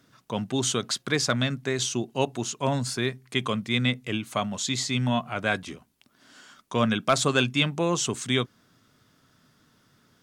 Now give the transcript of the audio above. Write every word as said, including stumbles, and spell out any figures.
compuso expresamente su Opus once, que contiene el famosísimo Adagio. Con el paso del tiempo sufrió